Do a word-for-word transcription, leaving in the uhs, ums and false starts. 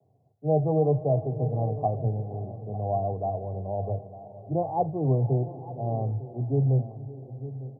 Yeah, it's a little stressful taking on a carpet in a while with that one and all, but, you know, absolutely worth it. Um, we did make